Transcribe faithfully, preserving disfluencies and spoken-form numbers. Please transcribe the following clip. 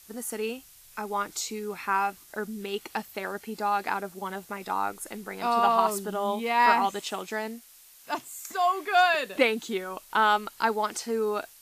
in the city, I want to have or make a therapy dog out of one of my dogs and bring him oh, to the hospital yes. for all the children. That's so good. Thank you. Um, I want to